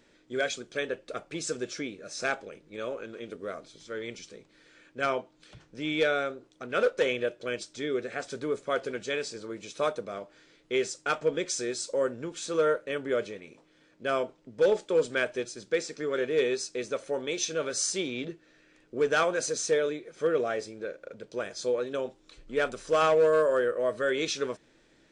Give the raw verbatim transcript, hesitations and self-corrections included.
You actually plant a, a piece of the tree, a sapling, you know, in, in the ground. So it's very interesting. Now, the um, another thing that plants do, it has to do with parthenogenesis that we just talked about, is apomixis or nuclear embryogeny. Now, both those methods is basically what it is, is the formation of a seed without necessarily fertilizing the, the plant. So, you know, you have the flower or, or a variation of a